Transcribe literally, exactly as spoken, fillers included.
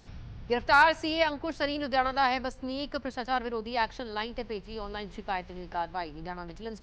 गिरफ्तार सीए अंकुश सनी लुधियाना का है बसनीक। भ्रष्टाचार विरोधी एक्शन लाइन से भेजी ऑनलाइन शिकायत की कार्रवाई। लुधियाना विजिलेंस